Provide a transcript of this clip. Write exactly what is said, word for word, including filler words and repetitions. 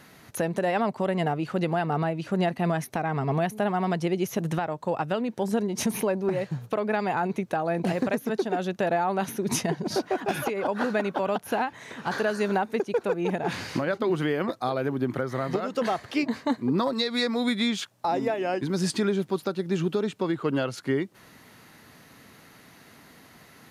Chcem, teda ja mám korene na východe, moja mama je východniarka, je moja stará mama. Moja stará mama má deväťdesiatdva rokov a veľmi pozorne sleduje v programe Antitalent a je presvedčená, že to je reálna súťaž. Asi jej obľúbený porodca a teraz je v napätí, kto vyhrá. No ja to už viem, ale nebudem prezrádzať. Budú to babky? No neviem, uvidíš. Aj, aj, aj. My sme zistili, že v podstate, když hutoríš po východňarsky,